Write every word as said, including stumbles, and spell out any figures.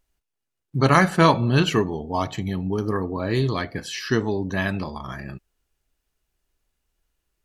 But I felt miserable watching him wither away like a shriveled dandelion.